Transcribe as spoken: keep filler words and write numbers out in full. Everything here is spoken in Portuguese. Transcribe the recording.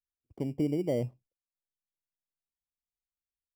Você não tem nem ideia.